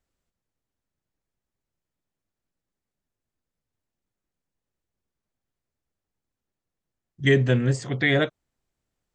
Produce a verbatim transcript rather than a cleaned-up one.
جدا لسه كنت جاي لك.